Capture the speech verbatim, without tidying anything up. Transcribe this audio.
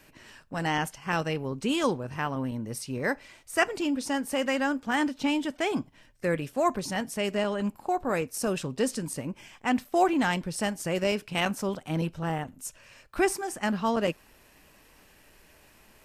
When asked how they will deal with Halloween this year, seventeen percent say they don't plan to change a thing, thirty-four percent say they'll incorporate social distancing, and forty-nine percent say they've canceled any plans. Christmas and holiday